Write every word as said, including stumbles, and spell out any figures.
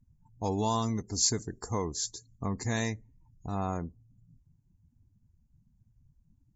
along the Pacific coast, okay? Uh,